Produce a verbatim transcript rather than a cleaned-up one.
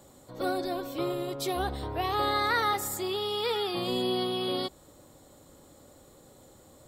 For the future I see.